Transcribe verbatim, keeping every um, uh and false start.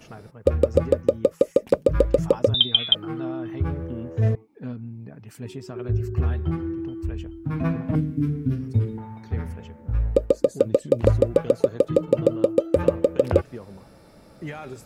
Schneidebretter. Das sind ja die, die Fasern, die halt aneinander hängen. Mhm. Ähm, ja, die Fläche ist ja relativ klein, die Druckfläche. Also die Klebefläche. Das ist ja nicht, nicht so ganz so heftig aneinander verbändelt, wie auch immer. Ja, das